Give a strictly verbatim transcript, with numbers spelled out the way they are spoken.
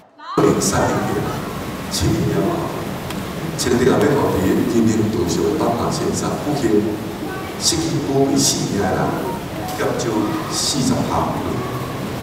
賽奇妙，前两日后边今天都是有当下线上，不幸失去宝贵性命的人，减少四十项。